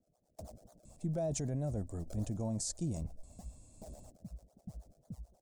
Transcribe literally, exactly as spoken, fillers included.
He badgered another group into going skiing.